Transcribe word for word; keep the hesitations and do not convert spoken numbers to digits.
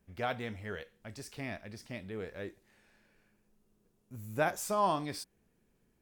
goddamn hear it. I just can't. I just can't do it. I, that song is